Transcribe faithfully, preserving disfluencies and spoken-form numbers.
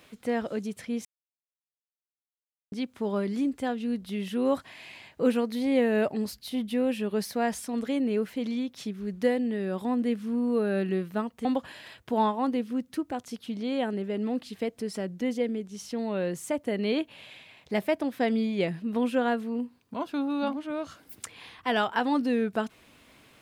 Auditeurs, auditrices, pour l'interview du jour. Aujourd'hui, euh, en studio, je reçois Sandrine et Ophélie qui vous donnent euh, rendez-vous euh, le vingt décembre pour un rendez-vous tout particulier, un événement qui fête sa deuxième édition euh, cette année, la fête en famille. Bonjour à vous. Bonjour. Bonjour. Alors, avant de partir